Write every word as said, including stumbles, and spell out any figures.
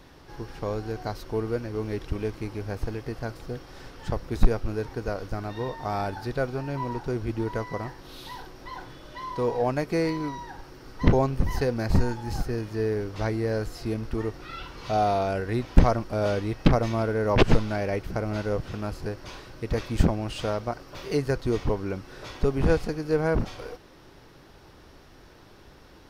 খুব সহজে কাজ করবেন এবং এই টুলে কী কী ফ্যাসিলিটি থাকছে সব কিছুই আপনাদেরকে জানাবো। আর যেটার জন্যই মূলত এই ভিডিওটা করা, তো অনেকেই ফোন দিচ্ছে, মেসেজ দিচ্ছে যে ভাইয়া সিএম টুর রিড ফার্ম রিড ফার্মারের অপশন নাই, রাইট ফার্মারের অপশন আছে, এটা কি সমস্যা বা এই জাতীয় প্রবলেম। তো বিষয় হচ্ছে কি যে ভাই